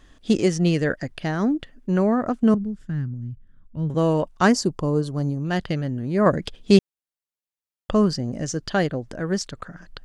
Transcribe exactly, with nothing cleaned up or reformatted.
He is neither a count nor of noble family, although I suppose when you met him in New York he was posing as a titled aristocrat.